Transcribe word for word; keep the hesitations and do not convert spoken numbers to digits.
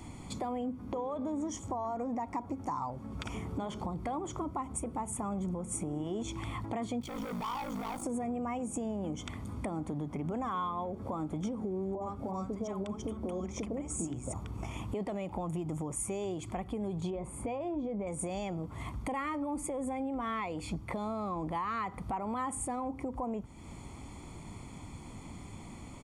estão em todos os fóruns da capital. Nós contamos com a participação de vocês para a gente ajudar os nossos animaizinhos, tanto do tribunal, quanto de rua, quanto de alguns tutores que precisam. Eu também convido vocês para que no dia seis de dezembro tragam seus animais, cão, gato, para uma ação que o comitê